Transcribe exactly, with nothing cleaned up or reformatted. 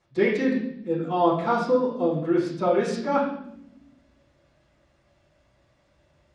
dated in our castle of Gristariska,